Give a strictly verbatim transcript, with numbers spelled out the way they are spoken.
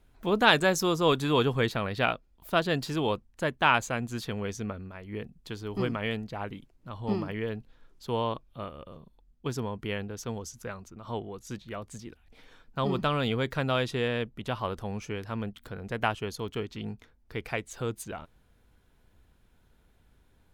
不过大姐在说的时候，其实我就回想了一下，发现其实我在大三之前，我也是蛮埋怨，就是会埋怨家里，嗯、然后埋怨说，呃，为什么别人的生活是这样子，然后我自己要自己来。然后我当然也会看到一些比较好的同学，他们可能在大学的时候就已经可以开车子啊。